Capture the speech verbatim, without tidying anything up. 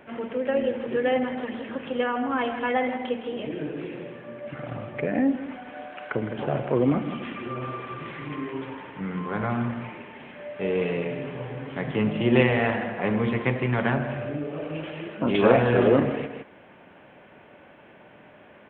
El futuro y el futuro de nuestros hijos que le vamos a dejar a los que siguen. Ok. ¿Conversar un poco más? Bueno, eh, aquí en Chile hay mucha gente ignorante. No sé, igual,